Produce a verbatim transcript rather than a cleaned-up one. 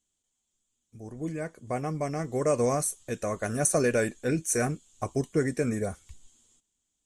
Burbuilak banan-banan gora doaz eta gainazalera heltzean apurtu egiten dira.